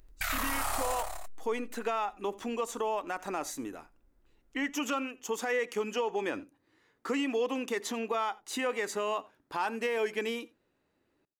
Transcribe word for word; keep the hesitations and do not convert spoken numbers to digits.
십일 퍼센트포인트가 높은 것으로 나타났습니다. 일주 전 조사에 견주어 보면 거의 모든 계층과 지역에서 반대 의견이